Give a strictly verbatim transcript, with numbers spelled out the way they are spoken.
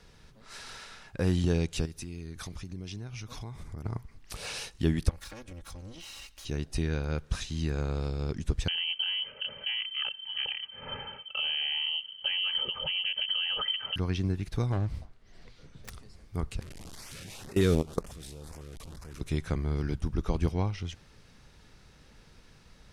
Et, qui a été Grand Prix de l'Imaginaire, je crois. Voilà. Il y a eu Tancred, une Uchronie, qui a été euh, prix euh, Utopia. L'origine des victoires, hein. Ok. Et euh, d'autres œuvres qu'on peut évoquer comme euh, Le Double Corps du Roi. Je...